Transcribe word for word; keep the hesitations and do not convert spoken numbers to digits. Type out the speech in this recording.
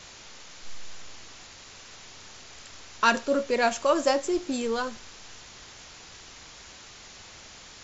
Артур Пирожков зацепила.